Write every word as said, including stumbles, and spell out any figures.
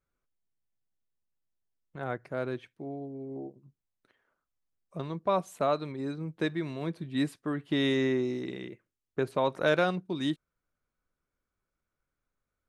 Ah, cara, tipo, ano passado mesmo teve muito disso, porque o pessoal era ano político.